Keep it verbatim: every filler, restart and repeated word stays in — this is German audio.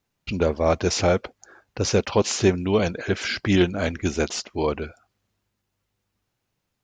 Überraschender war deshalb, dass er trotzdem nur in elf Spielen eingesetzt wurde.